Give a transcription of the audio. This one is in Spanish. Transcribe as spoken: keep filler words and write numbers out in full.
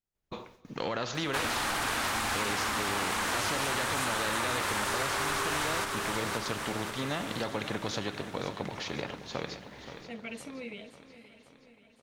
horas libres, este, hacerlo ya con modalidad de que me pagas una mensualidad y tú vente a hacer tu rutina y ya cualquier cosa yo te puedo como auxiliar, ¿sabes? Me parece muy bien.